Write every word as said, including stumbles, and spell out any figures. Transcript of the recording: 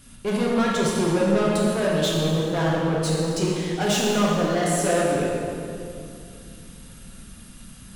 If your Majesty were not to furnish me with that opportunity, I should not the less serve you.